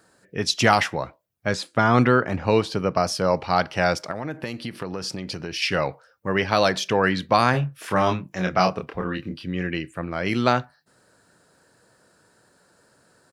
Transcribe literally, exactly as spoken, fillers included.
It's Joshua. As founder and host of the Basel podcast, I want to thank you for listening to this show, where we highlight stories by, from, and about the Puerto Rican community from La Isla